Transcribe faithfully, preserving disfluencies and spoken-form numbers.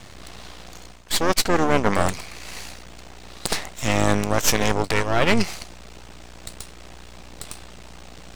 So let's go to render mode. And let's enable daylighting.